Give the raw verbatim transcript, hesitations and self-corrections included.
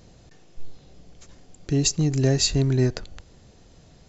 песни для семь лет